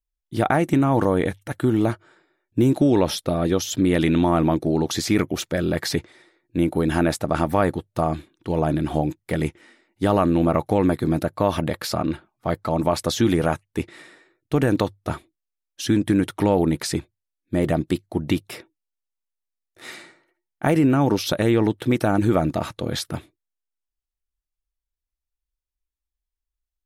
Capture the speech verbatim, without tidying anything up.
Ja äiti nauroi, että kyllä, niin kuulostaa, jos mielin maailmankuuluksi sirkuspelleksi, niin kuin hänestä vähän vaikuttaa tuollainen honkkeli, jalan numero kolmekymmentäkahdeksan, vaikka on vasta sylirätti, toden totta, syntynyt klouniksi, meidän pikku Dick. Äidin naurussa ei ollut mitään hyvän tahtoista.